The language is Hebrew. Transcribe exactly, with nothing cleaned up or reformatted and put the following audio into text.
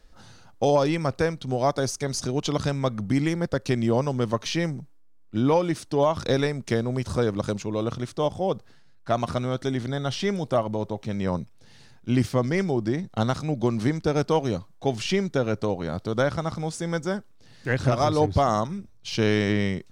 או האם אתם תמורת ההסכם שכירות שלכם מגבילים את הקניון או מבקשים לא לפתוח, אלא אם כן הוא מתחייב לכם שהוא לא הולך לפתוח עוד. כמה חנויות ללבני נשים מותר באותו קניון. לפעמים, אודי, אנחנו גונבים טריטוריה, כובשים טריטוריה. אתה יודע איך אנחנו עושים את זה? קרה לא פעם